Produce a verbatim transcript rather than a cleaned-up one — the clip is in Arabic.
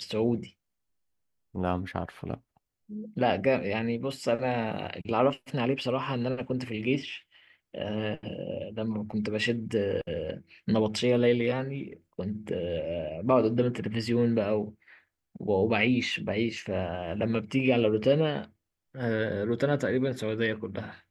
سعودي. لا مش عارفه، لا. لا جا يعني بص، انا اللي عرفني عليه بصراحه ان انا كنت في الجيش. آه لما كنت بشد آه نبطشيه ليلي، يعني كنت آه بقعد قدام التلفزيون بقى و- وبعيش بعيش. فلما بتيجي على روتانا، آه روتانا تقريبا السعوديه كلها.